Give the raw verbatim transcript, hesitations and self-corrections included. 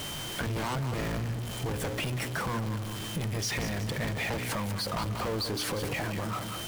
A young man with a pink comb in his hand and headphones on poses for the camera.